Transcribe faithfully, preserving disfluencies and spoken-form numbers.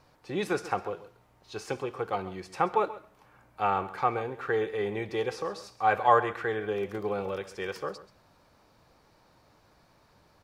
To use this template, just simply click on Use Template, um, come in, create a new data source. I've already created a Google Analytics data source.